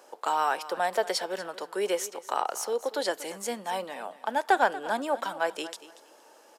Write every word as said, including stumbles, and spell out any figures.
とか人前に立って喋るの得意ですとかそういうことじゃ全然ないのよ。あなたが何を考えて生きて